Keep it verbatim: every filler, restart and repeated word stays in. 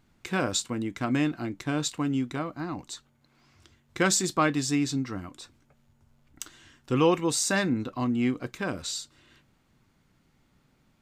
Cursed when you come in and cursed when you go out. Curses by disease and drought. The Lord will send on you a curse.